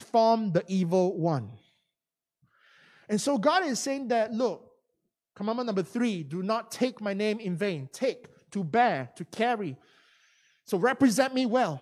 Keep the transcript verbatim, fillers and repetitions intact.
from the evil one. And so God is saying that, look, commandment number three, do not take my name in vain. Take, to bear, to carry. So represent me well.